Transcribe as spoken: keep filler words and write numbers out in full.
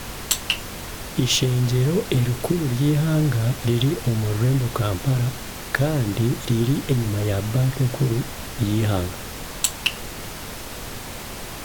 Ishengyero erikuru ry'eihanga riri omu rurembo Kampala kandi riri enyuma ya banka enkuru y'eihanga.